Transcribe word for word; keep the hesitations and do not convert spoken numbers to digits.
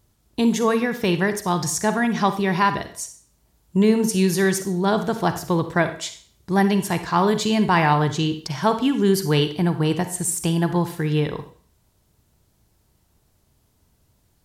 Enjoy your favorites while discovering healthier habits. Noom's users love the flexible approach, blending psychology and biology to help you lose weight in a way that's sustainable for you.